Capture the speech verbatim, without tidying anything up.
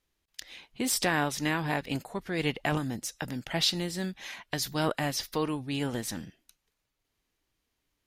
His styles now have incorporated elements of Impressionism as well as photorealism.